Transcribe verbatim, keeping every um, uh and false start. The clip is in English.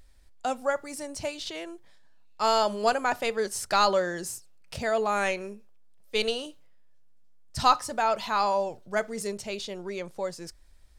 of representation. Um, one of my favorite scholars, Caroline Finney, talks about how representation reinforces